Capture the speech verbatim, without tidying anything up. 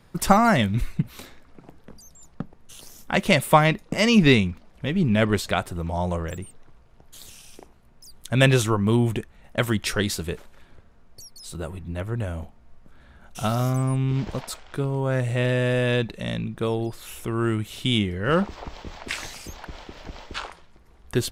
time. I can't find anything. Maybe Nebris got to them all already. And then just removed every trace of it. So that we'd never know. Um, let's go ahead and go through here. This